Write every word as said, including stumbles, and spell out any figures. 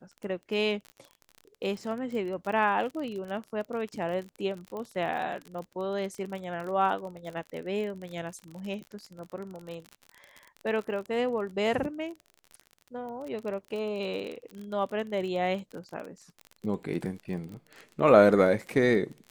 cortas. Creo que eso me sirvió para algo y una fue aprovechar el tiempo, o sea, no puedo decir mañana lo hago, mañana te veo, mañana hacemos esto, sino por el momento. Pero creo que devolverme, no, yo creo que no aprendería esto, ¿sabes? Ok, te entiendo. No, la verdad es que